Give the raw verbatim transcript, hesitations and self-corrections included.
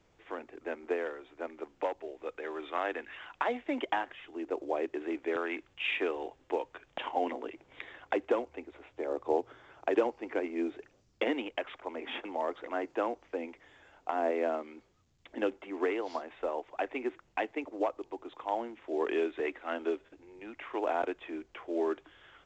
different than theirs, than the bubble that they reside in. I think actually that White is a very chill book tonally. I don't think it's hysterical. I don't think I use any exclamation marks, and I don't think I, um, you know, derail myself. I think it's. I think what the book is calling for is a kind of neutral attitude toward